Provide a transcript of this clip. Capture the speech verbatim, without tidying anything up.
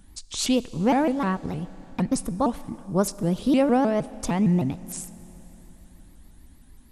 She ate very loudly, and Mister Boffin was the hero of ten minutes.